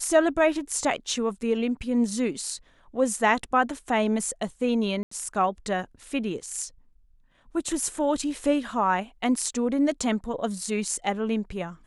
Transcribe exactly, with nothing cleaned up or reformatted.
celebrated statue of the Olympian Zeus was that by the famous Athenian sculptor Phidias, which was forty feet high and stood in the temple of Zeus at Olympia.